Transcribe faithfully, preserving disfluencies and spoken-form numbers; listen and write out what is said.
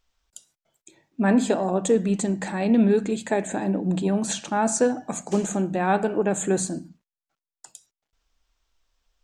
Manche Orte bieten keine Möglichkeit für eine Umgehungsstraße aufgrund von Bergen oder Flüssen.